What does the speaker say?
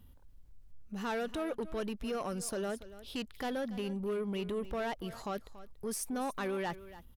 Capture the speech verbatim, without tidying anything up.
ভাৰতৰ উপদ্বীপীয় অঞ্চলত শীতকালত দিনবোৰ মৃদুৰ পৰা ঈষৎ উষ্ণ আৰু ৰাতি